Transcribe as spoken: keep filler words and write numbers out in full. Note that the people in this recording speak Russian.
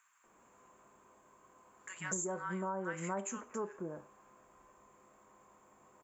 Да я, да знаю, я знаю, нафиг что ты.